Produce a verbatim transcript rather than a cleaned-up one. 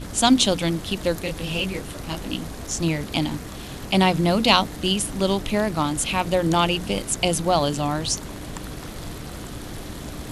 Some children keep their good behavior for company, sneered Enna. And I've no doubt these little paragons have their naughty fits as well as ours.